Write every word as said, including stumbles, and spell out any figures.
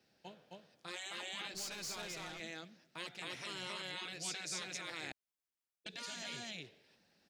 I am what it says I am. I can have what it says I can have. Today,